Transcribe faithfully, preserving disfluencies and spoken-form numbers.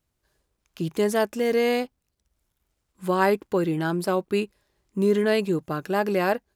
कितें जातलें रे? वायट परिणाम जावपी निर्णय घेवपाक लागल्यार?